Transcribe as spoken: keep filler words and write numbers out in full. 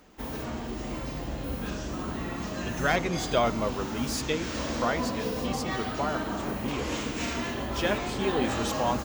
The Dragon's Dogma release date, price, and P C requirements revealed. Jeff Keighley's response